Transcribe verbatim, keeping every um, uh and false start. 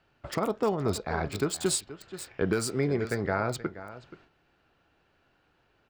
Try to throw in those adjectives. Just, it doesn't mean anything, guys, but